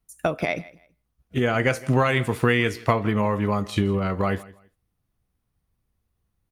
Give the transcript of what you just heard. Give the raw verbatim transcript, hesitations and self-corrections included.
okay. Yeah, I guess writing for free is probably more if you want to uh, write